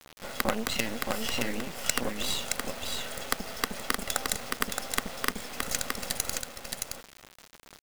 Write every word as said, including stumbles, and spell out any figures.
One, two, one, two, whoops, whoops.